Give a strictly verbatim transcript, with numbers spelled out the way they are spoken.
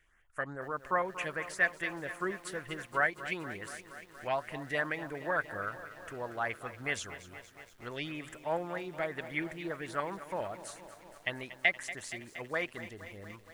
from the reproach of accepting the fruits of his bright genius while condemning the worker to a life of misery, relieved only by the beauty of his own thoughts and the ecstasy awakened in him